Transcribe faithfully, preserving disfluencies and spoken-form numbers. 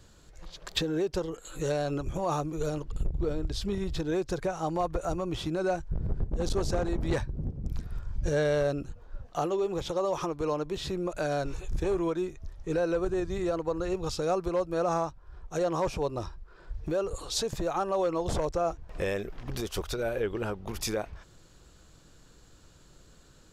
generator muxuu ahaa dhismihii generatorka ama ama mashiinada ee soo saaray biyaha anagu imka shaqada waxaan bilownay bishii February ilaa labadeedii ayaan badnay imka sagaal bilood meelaha ayaan hawsh wadnaa meel si fiican way noogu socotaa ee gudida joogtada ee golaha gurtida